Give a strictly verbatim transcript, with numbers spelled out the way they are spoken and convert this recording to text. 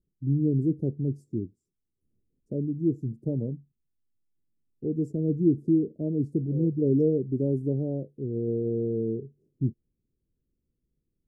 dünyamıza katmak istiyoruz. Sen de diyorsun ki tamam. O da sana diyor ki ama işte bunu Evet. böyle biraz daha eee